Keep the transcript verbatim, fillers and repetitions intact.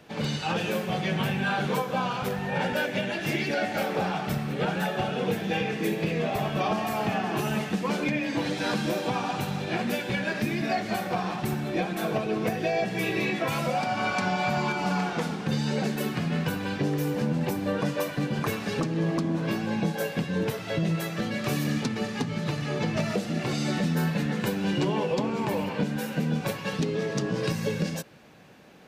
आयो मगे मन्ना गोबा अंदर के नचीज कबा गाना बालू ले दिनी बाबा मगे मन्ना गोबा अंदर के नचीज कबा गाना बालू ले दिनी बाबा